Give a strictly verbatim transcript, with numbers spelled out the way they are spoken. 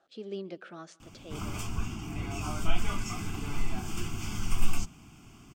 She leaned across the table.